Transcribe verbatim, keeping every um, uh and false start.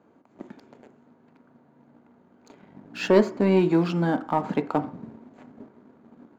шествие южная африка